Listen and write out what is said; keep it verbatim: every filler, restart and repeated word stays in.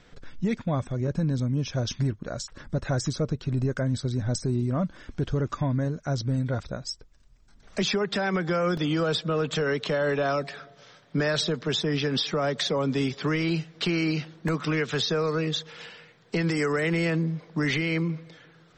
یک موفقیت نظامی چشمگیر بوده است و تأسیسات کلیدی غنیسازی هسته‌ای ایران به طور کامل از بین رفته است. A short time ago, the U S military carried out massive precision strikes on the three key nuclear facilities in the Iranian regime,